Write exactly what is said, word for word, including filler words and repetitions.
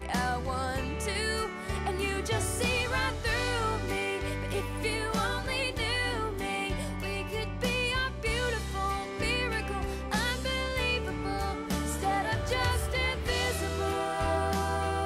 Yeah, one, two, and you just see right through me. But if you only knew me, we could be a beautiful miracle, unbelievable, instead of just invisible.